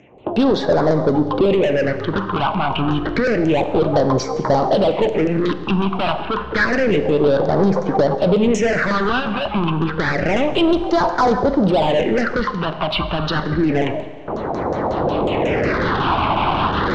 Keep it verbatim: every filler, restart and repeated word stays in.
più solamente di teoria dell'architettura, ma anche di teoria urbanistica. Ed ecco quindi iniziare a sfruttare le teorie urbanistiche. Ebenezer Howard, in Inghilterra, inizia a ipotizzare la cosiddetta città giardino.